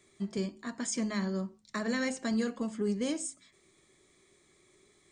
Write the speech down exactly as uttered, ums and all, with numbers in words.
Apasionado, hablaba español con fluidez